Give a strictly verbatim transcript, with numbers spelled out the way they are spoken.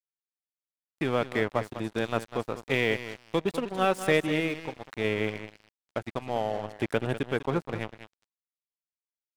que faciliten las cosas. Eh, ¿Has visto alguna serie como que, así como explicando ese tipo de cosas, por ejemplo?